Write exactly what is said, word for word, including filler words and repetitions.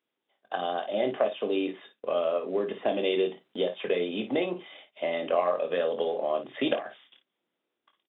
uh, and press release uh, were disseminated yesterday evening and are available on C D A R.